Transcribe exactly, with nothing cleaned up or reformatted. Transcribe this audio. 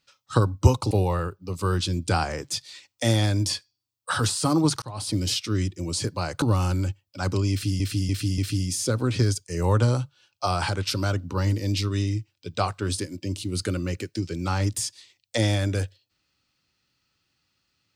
her book for the Virgin Diet. And her son was crossing the street and was hit by a run. And I believe he, if he, if he, if he severed his aorta, uh, had a traumatic brain injury. The doctors didn't think he was going to make it through the night. And